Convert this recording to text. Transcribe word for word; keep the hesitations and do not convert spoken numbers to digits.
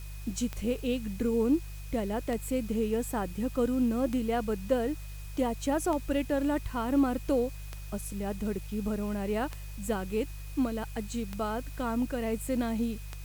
जिथे एक ड्रोन त्याला त्याचे ध्येय साध्य करू न दिल्याबद्दल त्याच्याच ऑपरेटरला ठार मारतो, असल्या धडकी भरवणाऱ्या जागेत मला अजिबात काम करायचे नाही.